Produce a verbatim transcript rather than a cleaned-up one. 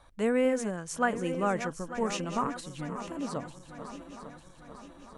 There is a slightly larger proportion of oxygen, that is all.